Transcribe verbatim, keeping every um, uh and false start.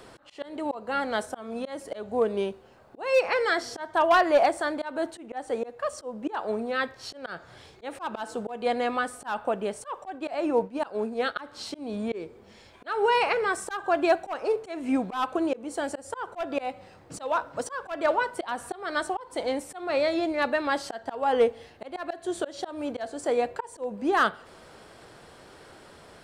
Trendi wo Ghana some years ago ni. Wey ena Shatawale esande abetu dwa se ye kasa obi a ohia china ye fa basobode na ma sa akode sa akode e obi a ohia achi ni ye na wey ena sa akode ko interview ba ko ne ebisan se sa akode se wa sa akode what asema na se what ensema ye ye nua be ma Shatawale e de abetu social media so se ye kasa obi a